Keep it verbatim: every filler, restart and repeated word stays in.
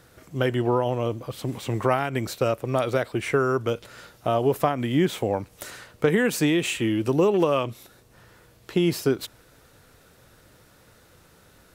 maybe we're on a, some, some grinding stuff. I'm not exactly sure, but uh, we'll find a use for them. But here's the issue. The little uh, piece that's